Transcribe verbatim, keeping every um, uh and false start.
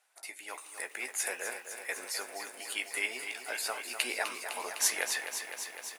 Die Viren der B-Zelle werden sowohl I G D als auch I G M produziert.